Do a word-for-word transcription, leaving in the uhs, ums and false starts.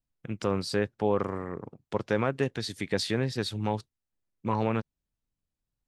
Entonces, por, por temas de especificaciones, esos mouse más o menos